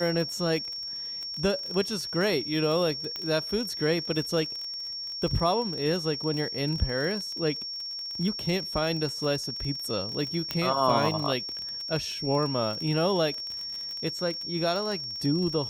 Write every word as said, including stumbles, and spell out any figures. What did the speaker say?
and it's like the which is great, you know, like th- that food's great, but it's like the problem is like when you're in Paris, like you can't find a slice of pizza, like you can't oh. find like a shawarma, you know, like it's like you gotta like do the